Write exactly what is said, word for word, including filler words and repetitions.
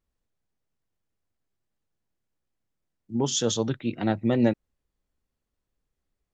بص يا صديقي، انا اتمنى